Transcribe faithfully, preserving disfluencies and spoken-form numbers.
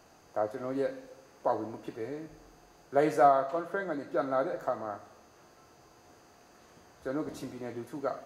แต่จะน้อยเป่าวิมุขิตเองไลซาคอนเฟรนซ์อันนี้จันลาเดะขามาจะน้อยก็ชิมปีเนี่ยดูทุกข์